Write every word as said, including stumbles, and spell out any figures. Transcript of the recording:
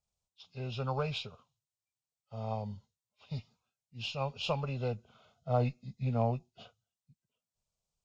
is an eraser. Um, he's some, somebody that, uh, you know,